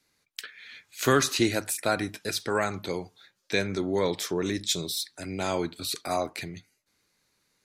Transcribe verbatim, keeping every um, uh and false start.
First he had studied Esperanto, then the world's religions, and now it was alchemy.